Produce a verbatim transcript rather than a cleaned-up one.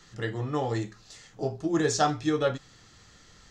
con noi, oppure San Pio da